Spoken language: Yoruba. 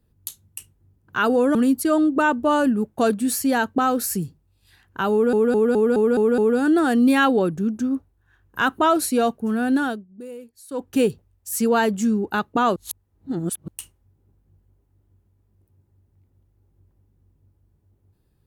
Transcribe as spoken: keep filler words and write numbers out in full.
Àwòrán ọkùnrin tí ó ń gbá bọ́ọ̀lù kọjú sí apá òsì. Àwòrán náà ní àwọ̀ dúdú. Apá òsì ọkùnrin náà gbé sókè síwájú apá ọ̀tún.